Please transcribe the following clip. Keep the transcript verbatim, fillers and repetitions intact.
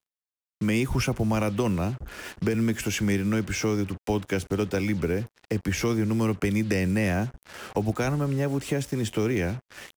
με ήχους από Μαραντόνα, μπαίνουμε και στο σημερινό επεισόδιο του podcast Pelota Libre, επεισόδιο νούμερο πενήντα εννέα, όπου κάνουμε μια βουτιά στην ιστορία